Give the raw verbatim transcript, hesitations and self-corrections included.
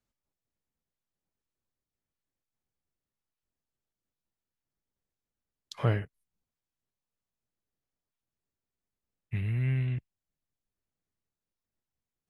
はい。うーん。